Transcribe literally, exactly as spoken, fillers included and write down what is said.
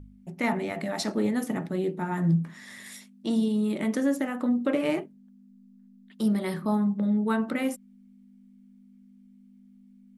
Este, a medida que vaya pudiendo, se la puedo ir pagando. Y entonces se la compré y me la dejó a un buen precio.